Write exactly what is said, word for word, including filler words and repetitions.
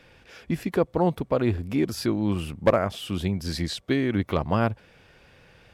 e fica pronto para erguer seus braços em desespero e clamar: